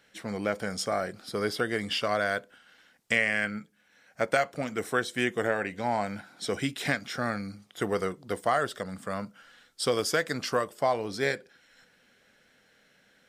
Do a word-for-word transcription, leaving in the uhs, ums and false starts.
from the left-hand side. So they start getting shot at, and at that point, the first vehicle had already gone, so he can't turn to where the, the fire is coming from. So the second truck follows it.